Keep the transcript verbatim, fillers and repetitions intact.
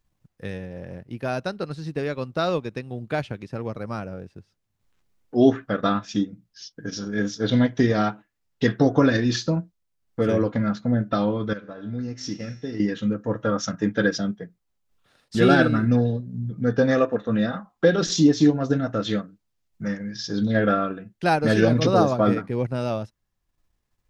Eh, y cada tanto, no sé si te había contado que tengo un kayak y salgo a remar a veces. Uf, ¿verdad? Sí, es, es, es una actividad que poco la he visto, pero Sí. lo que me has comentado de verdad es muy exigente y es un deporte bastante interesante. Yo la verdad Sí, no, no he tenido la oportunidad, pero sí he sido más de natación. Me- Es, es muy agradable. claro, Me sí, me ayuda mucho por la acordaba que, espalda. que vos nadabas.